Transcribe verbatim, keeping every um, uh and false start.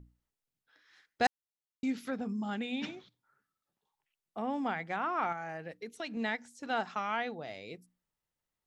Thank you for the money. Oh my God. It's like next to the highway. It's